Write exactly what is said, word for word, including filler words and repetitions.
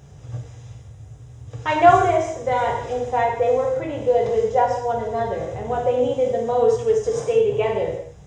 I noticed that, in fact, they were pretty good with just one another, and what they needed the most was to stay together.